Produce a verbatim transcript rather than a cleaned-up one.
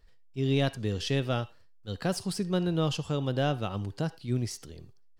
עיריית באר שבע, מרכז חוסידמן לנוער שוחר מדע ועמותת יוניסטרים.